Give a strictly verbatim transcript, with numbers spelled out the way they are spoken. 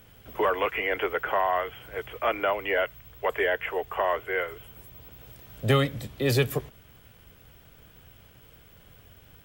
who are looking into the cause. It's unknown yet what the actual cause is. Do we, is it for